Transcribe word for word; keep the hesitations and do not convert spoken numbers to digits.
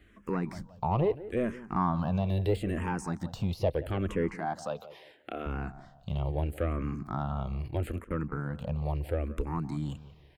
like on it. Yeah. Um, and then in addition, it has like the two separate commentary tracks, like uh, you know, one from um, one from Cronenberg and one from Blondie.